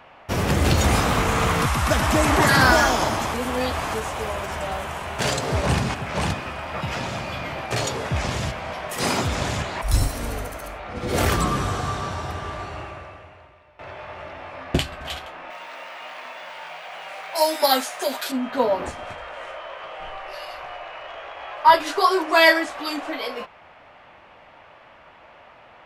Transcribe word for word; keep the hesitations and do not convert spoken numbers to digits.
The game is involved. Isn't it? This skill as well. Oh my fucking god! I just got the rarest blueprint in the